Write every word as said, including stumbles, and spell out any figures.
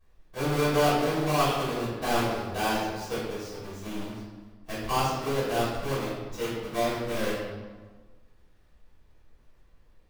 And we will not move on from the thousands who died of sickness and disease, and possibly about twenty take the long burial.